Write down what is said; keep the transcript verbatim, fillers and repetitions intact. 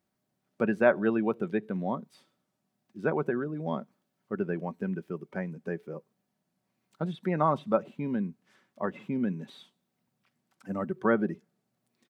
But is that really what the victim wants? Is that what they really want? Or do they want them to feel the pain that they felt? I'm just being honest about human, our humanness and our depravity.